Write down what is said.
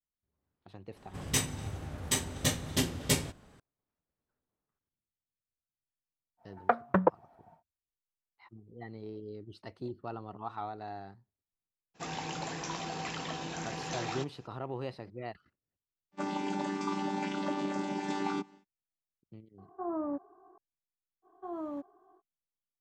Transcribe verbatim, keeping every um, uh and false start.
عشان تفتح مثلا. إيه ده مش هتفتح على طول. إحنا يعني مش تكييف ولا مروحة ولا ما تستخدمش كهربا وهي شغالة. إمم.